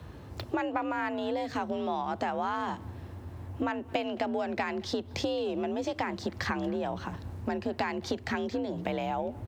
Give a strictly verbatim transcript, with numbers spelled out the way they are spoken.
มันประมาณนี้เลยค่ะคุณหมอแต่ว่ามันเป็นกระบวนการคิดที่มันไม่ใช่การคิดครั้งเดียวค่ะมันคือการคิดครั้งที่หนึ่งไปแล้ว